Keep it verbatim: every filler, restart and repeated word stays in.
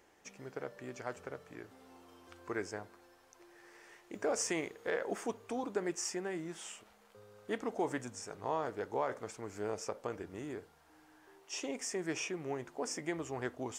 de quimioterapia, de radioterapia, por exemplo. Então, assim, é, o futuro da medicina é isso. E para o covid dezenove, agora que nós estamos vivendo essa pandemia, tinha que se investir muito. Conseguimos um recurso